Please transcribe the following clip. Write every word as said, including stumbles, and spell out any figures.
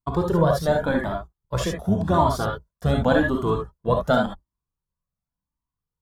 प्रमाणपत्र वाचल्यार कळटा अशे खूब गांव आसात थंय बरे दोतोर वखदां ना.